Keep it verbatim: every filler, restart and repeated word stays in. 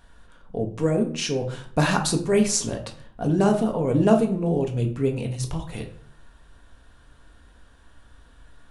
or brooch, or perhaps a bracelet a lover or a loving lord may bring in his pocket.